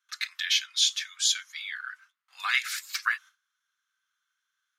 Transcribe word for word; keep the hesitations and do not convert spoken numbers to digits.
conditions too severe, life-threatening.